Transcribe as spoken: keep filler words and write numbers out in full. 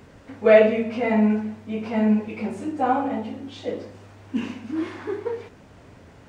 where you can you can you can sit down and you can shit.